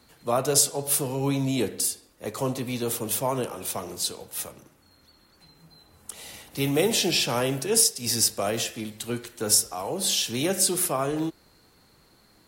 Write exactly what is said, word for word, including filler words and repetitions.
war das Opfer ruiniert. Er konnte wieder von vorne anfangen zu opfern. Den Menschen scheint es, dieses Beispiel drückt das aus, schwer zu fallen,